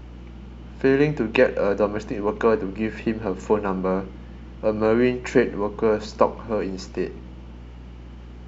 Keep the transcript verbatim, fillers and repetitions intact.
failing to get a domestic worker to give him her phone number a marine trade worker stalked her instead